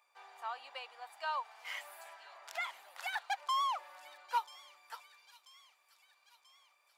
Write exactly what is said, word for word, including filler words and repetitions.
It's all you, baby. Let's go. Yes! Yes! Yes! Go!